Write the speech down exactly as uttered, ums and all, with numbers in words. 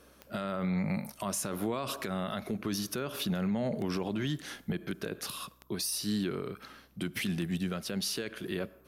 Euh, à savoir qu'un un compositeur, finalement, aujourd'hui, mais peut-être aussi euh, depuis le début du vingtième siècle et à